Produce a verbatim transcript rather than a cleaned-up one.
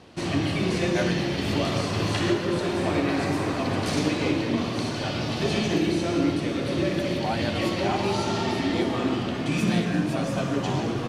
And keeps everything flat. zero percent financing for up to twenty-eight months. Visit your Nissan retailer today. Why out of the house? Do you want to do you have your original?